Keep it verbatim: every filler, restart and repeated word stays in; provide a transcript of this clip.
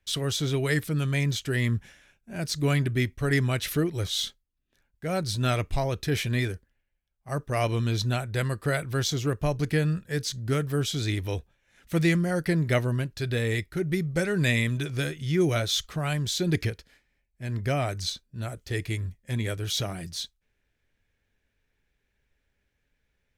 sources away from the mainstream, that's going to be pretty much fruitless. God's not a politician either. Our problem is not Democrat versus Republican, it's good versus evil. For the American government today could be better named the U S crime syndicate, and God's not taking any other sides.